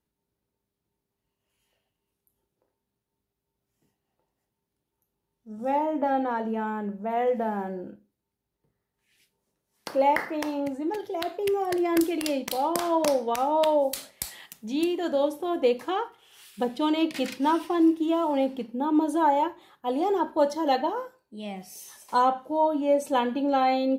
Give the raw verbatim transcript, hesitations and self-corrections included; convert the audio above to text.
Well done, Aliyan. Well done. Clapping जिमल, clapping Aliyan के लिए। Wow wow जी। तो दोस्तों देखा बच्चों ने कितना फन किया, उन्हें कितना मज़ा आया। आलियान आपको अच्छा लगा? Yes yes. आपको ये स्लैंटिंग लाइन,